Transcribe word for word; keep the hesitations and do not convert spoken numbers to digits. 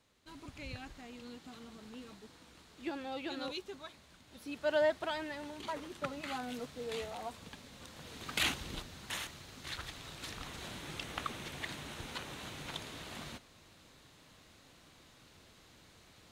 No, porque llegaste ahí donde estaban las hormigas, pues. Yo no, yo no. ¿No viste, pues? Sí, pero de pronto en un palito iban en los que yo llevaba.